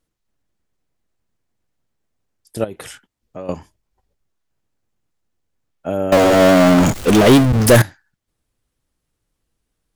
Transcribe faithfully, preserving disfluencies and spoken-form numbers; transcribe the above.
سترايكر. اه. آه، اللعيب ده